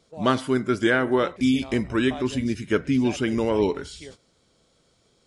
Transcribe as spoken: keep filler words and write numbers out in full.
más fuentes de agua y en proyectos significativos e innovadores.